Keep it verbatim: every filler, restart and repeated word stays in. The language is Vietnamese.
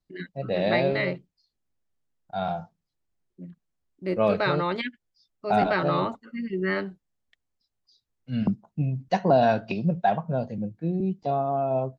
Thế để bánh này. À. Để rồi, tôi bảo thế... nó nhé. Tôi à, sẽ bảo thế... nó sắp xếp thời gian. Ừ. Chắc là kiểu mình tạo bất ngờ thì mình cứ cho